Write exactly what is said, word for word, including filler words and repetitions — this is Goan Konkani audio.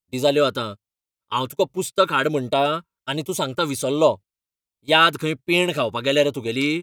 जाल्यो आतां. हांव तुका पुस्तक हाड म्हणटां आनी तूं सांगता विसरलों. याद खंय पेंड खावपा गेल्या रे तुगेली?